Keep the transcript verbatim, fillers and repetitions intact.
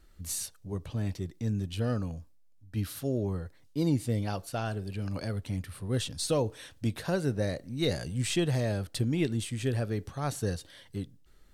were planted in the journal before anything outside of the journal ever came to fruition. So because of that, yeah, you should have, to me at least, you should have a process. It